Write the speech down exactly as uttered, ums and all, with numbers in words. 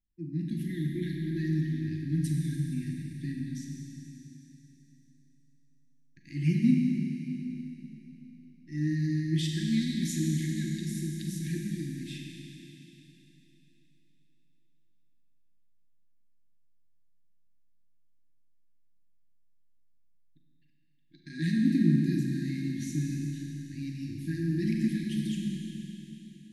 التفريع الواحد بدأ منسى تحدي فاهم بس الهندي آه مش قوي بس لو حاجة قصة قصة حلوة ماشي. الهندي ممتاز يعني بس يعني فاهم بقالي كتير مش هتشوف